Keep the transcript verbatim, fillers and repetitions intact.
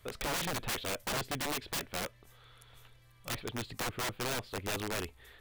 That's collision detection. I honestly didn't expect that. I expect us to go for everything else like he has already.